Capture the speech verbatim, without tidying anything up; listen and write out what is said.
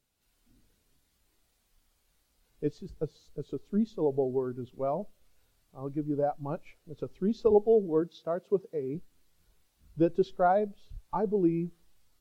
It's just a, it's a three-syllable word as well. I'll give you that much. It's a three-syllable word, starts with A, that describes, I believe,